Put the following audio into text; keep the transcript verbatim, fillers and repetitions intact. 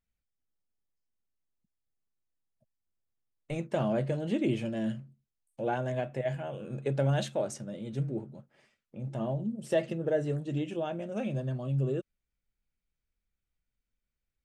Então, é que eu não dirijo, né? Lá na Inglaterra, eu tava na Escócia, né? Em Edimburgo. Então, se aqui no Brasil eu não dirijo, lá menos ainda, né? Mão inglesa.